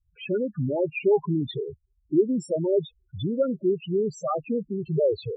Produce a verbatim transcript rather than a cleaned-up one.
ક્ષણિક મોજ શોખની છે એવી સમજ જીવન કૂચનું સાચું પીઠબળ છે.